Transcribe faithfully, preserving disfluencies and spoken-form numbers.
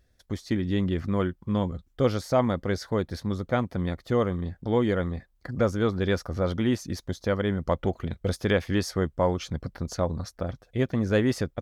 спустили деньги в ноль много. То же самое происходит и с музыкантами, актерами, блогерами, когда звезды резко зажглись и спустя время потухли, растеряв весь свой полученный потенциал на старте. И это не зависит от